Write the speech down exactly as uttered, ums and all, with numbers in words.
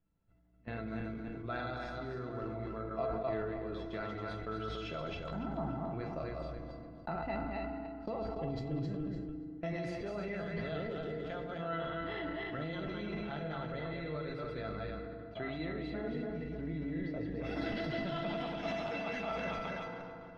And then last year when we were up here, it was Johnny's first show oh. with us. Okay, okay, cool. And he's still here. And he's still here. Yeah, jumping around. Randy, I don't know, Randy, what has it been, like three years? Three years, I think.